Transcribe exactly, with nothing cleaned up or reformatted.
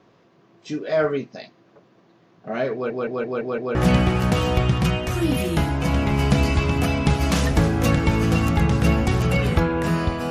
to everything. All right, what, what, what, what, what, what? Preview.